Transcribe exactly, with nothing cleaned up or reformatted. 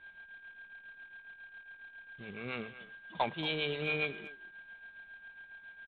อืมของพี่นี่